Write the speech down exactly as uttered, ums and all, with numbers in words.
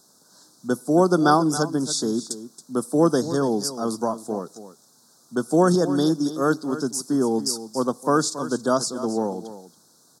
Before the mountains had been shaped, before the hills I was brought forth. Before he had made the earth with its fields, or the first of the dust of the world.